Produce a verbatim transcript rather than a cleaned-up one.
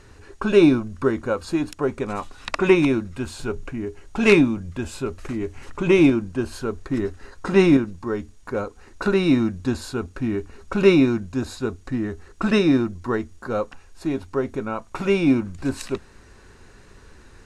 Cloud break up. See, it's breaking out. Cloud disappear. Cloud disappear. Cloud disappear. Cloud break up. Cloud disappear. Cloud disappear. Cloud break up. See, it's breaking up. Cloud disappear.